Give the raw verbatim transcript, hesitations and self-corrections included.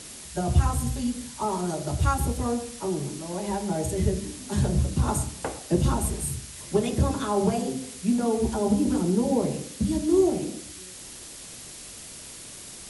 The apostrophe, uh, the apostropher, oh, Lord have mercy, apostles. When they come our way, you know, uh, we annoy. We annoy.